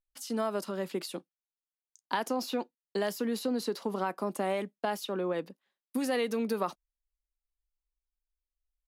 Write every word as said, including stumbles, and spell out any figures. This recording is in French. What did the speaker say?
pertinent à votre réflexion. Attention, la solution ne se trouvera quant à elle pas sur le web. Vous allez donc devoir